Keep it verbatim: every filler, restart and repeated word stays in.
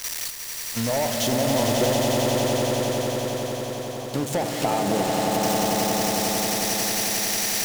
Norte, né, Nordeste? Confortável.